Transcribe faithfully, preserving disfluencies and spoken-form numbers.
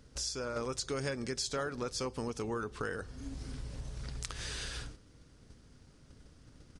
Let's, uh, let's go ahead and get started. Let's open with a word of prayer.